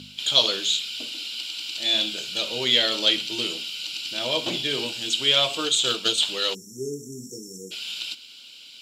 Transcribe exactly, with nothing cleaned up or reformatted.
colors and the O E R light blue. Now what we do is we offer a service where